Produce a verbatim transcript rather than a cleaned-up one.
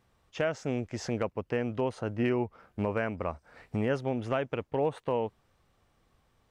Česen, ki sem ga potem dosadil novembra. In jaz bom zdaj preprosto